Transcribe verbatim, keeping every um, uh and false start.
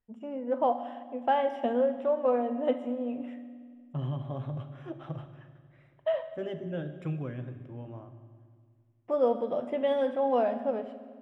你进去之后，你发现全都是中国人在经营。哦，在那边的中国人很多吗？不多不多，这边的中国人特别少。